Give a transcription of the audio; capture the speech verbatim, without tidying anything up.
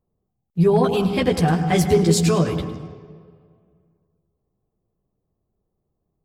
Your inhibitor has been destroyed.